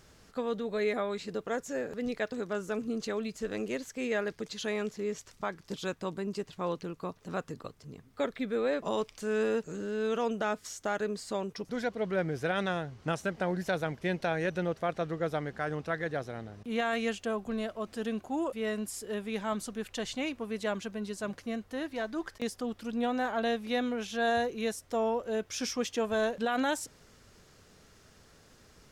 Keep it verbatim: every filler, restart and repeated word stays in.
Wyjątkowo długo jechało się do pracy. Wynika to chyba z zamknięcia ulicy Węgierskiej, ale pocieszający jest fakt, że to będzie trwało tylko dwa tygodnie. Korki były od y, ronda w Starym Sączu. Duże problemy z rana, następna ulica zamknięta, jeden otwarta, druga zamykają, tragedia z rana. Ja jeżdżę ogólnie od rynku, więc wyjechałam sobie wcześniej, bo wiedziałam, że będzie zamknięty wiadukt. Jest to utrudnione, ale wiem, że jest to przyszłościowe dla nas.